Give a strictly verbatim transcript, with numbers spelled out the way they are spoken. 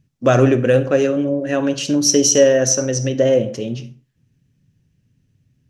Barulho branco, aí eu não, realmente não sei se é essa mesma ideia, entende?